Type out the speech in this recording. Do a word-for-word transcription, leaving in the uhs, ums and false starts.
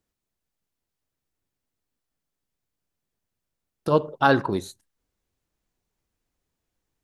Todd Alquist.